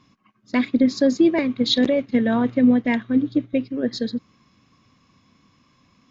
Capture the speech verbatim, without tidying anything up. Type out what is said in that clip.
ذخیره‌سازی و انتشار اطلاعات ما در حالی که فکر و احساسات